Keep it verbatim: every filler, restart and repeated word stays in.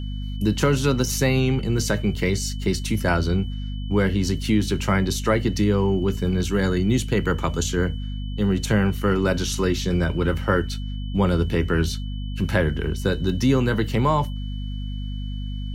The charges are the same in the second case, case two thousand, where he's accused of trying to strike a deal with an Israeli newspaper publisher in return for legislation that would have hurt one of the paper's competitors. That the deal never came off.